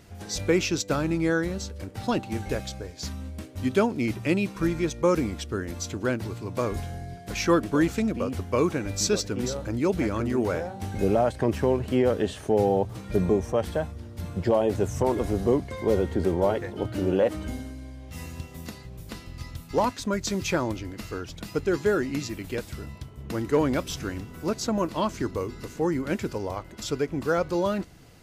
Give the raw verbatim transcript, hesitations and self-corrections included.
spacious dining areas, and plenty of deck space. You don't need any previous boating experience to rent with LeBoat. A short briefing about the boat and its systems, and you'll be on your way. The last control here is for the bow thruster. Drive the front of the boat, whether to the right or to the left. Locks might seem challenging at first, but they're very easy to get through. When going upstream, let someone off your boat before you enter the lock so they can grab the line.